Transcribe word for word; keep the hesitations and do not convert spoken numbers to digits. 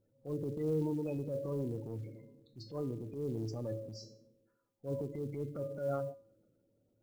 olgu teenimine, mida toimigu, mis toimigu teenisametis, olgu keegi õpetaja,